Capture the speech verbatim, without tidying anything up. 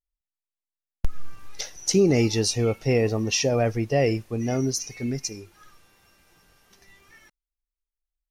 Teenagers who appeared on the show every day were known as the Committee.